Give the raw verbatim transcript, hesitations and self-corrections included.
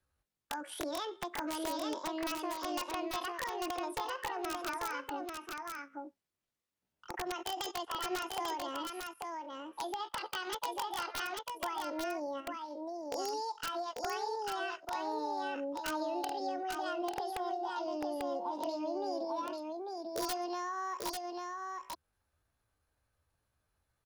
occidente, como en, el, en, la, en la frontera con Venezuela, pero más abajo, pero más abajo. Como antes de empezar Amazonas, Amazonas. Ese departamento se llama Guainía. Guainía. Y ahí en Guainía, Guainía, hay un río muy grande que es el, el, el, el río Iniria, el río Iniria. Y uno, y uno